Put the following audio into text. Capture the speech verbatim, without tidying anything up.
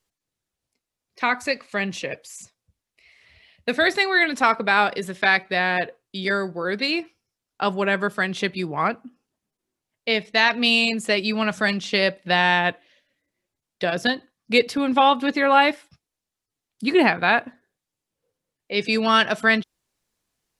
Toxic friendships. The first thing we're going to talk about is the fact that you're worthy of whatever friendship you want. If that means that you want a friendship that doesn't get too involved with your life, you can have that. If you want a friendship